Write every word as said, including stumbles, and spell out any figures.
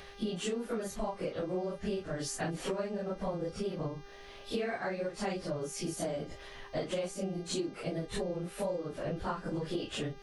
He drew from his pocket a roll of papers, and throwing them upon the table, "Here are your titles," he said, addressing the Duke in a tone full of implacable hatred.